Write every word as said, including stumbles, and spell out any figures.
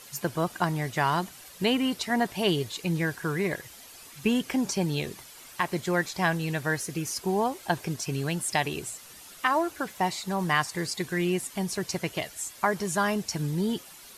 Is the book on your job? Maybe turn a page in your career. Be continued at the Georgetown University School of Continuing Studies. Our professional master's degrees and certificates are designed to meet,